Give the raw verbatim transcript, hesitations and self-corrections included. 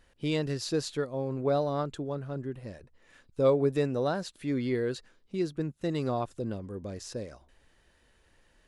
He and his sister own well on to one hundred head, though within the last few years he has been thinning off the number by sale.